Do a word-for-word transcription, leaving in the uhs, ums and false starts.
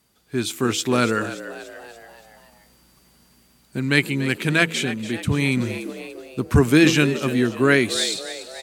his first letter, and making the connection between the provision of your grace